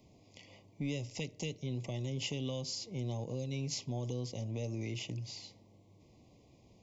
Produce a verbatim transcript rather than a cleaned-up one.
We have factored in financial loss in our earnings models and valuations.